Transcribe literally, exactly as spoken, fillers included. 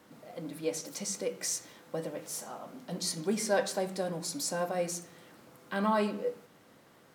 end-of-year statistics, whether it's um, and some research they've done or some surveys. And I